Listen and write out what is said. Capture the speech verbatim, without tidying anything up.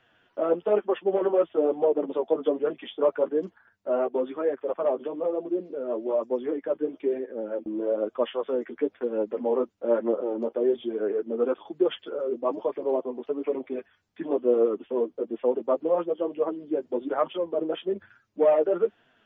همطور که با شما معلوم است ما در مسابقات جام جهانی که اشتراک کردیم بازی‌های یک طرفه را انجام ندادیم و بازی‌هایی کردیم که کارشناسای کرکت در مورد نتایج نظریات خوب داشت. به همین خاطر ما مثلا گفته می‌تونم که تیم ما به صورت بد نمایش در جام جهانی یک بازی هم شدن برای نشدیم و در